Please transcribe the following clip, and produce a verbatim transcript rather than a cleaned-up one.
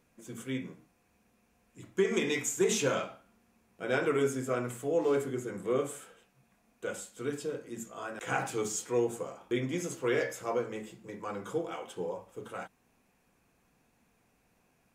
zufrieden. Ich bin mir nicht sicher. Ein anderes ist ein vorläufiges Entwurf. Das dritte ist eine Katastrophe. Wegen dieses Projekts habe ich mich mit meinem Co-Autor verkracht.